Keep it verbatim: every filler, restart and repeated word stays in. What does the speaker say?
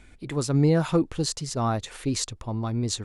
It was a mere hopeless desire to feast upon my misery.